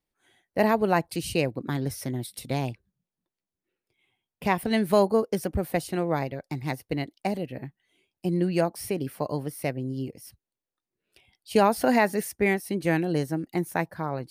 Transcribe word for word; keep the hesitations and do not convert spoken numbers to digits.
that I would like to share with my listeners today. Kathleen Vogel is a professional writer and has been an editor in New York City for over seven years. She also has experience in journalism and psychology.